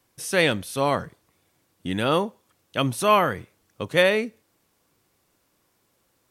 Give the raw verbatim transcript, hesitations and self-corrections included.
say I'm sorry. You know? I'm sorry, okay?